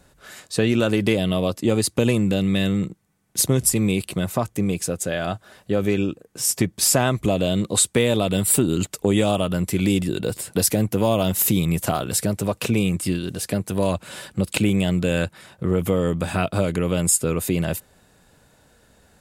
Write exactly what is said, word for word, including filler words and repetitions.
Så jag gillade idén av att jag vill spela in den med en smutsig mick, med en fattig mick så att säga. Jag vill typ sampla den och spela den fult och göra den till leadljudet. Det ska inte vara en fin gitarr, det ska inte vara cleant ljud, det ska inte vara något klingande reverb höger och vänster och fina.